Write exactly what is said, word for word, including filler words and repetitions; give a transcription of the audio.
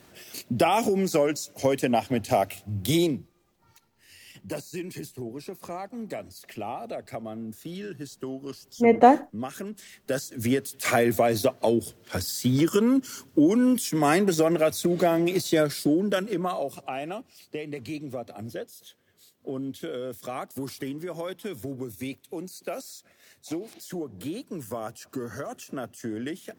Darum soll es heute Nachmittag gehen. Das sind historische Fragen, ganz klar. Da kann man viel historisch zu machen. Das wird teilweise auch passieren. Und mein besonderer Zugang ist ja schon dann immer auch einer, der in der Gegenwart ansetzt und äh, fragt, wo stehen wir heute? Wo bewegt uns das? So, zur Gegenwart gehört natürlich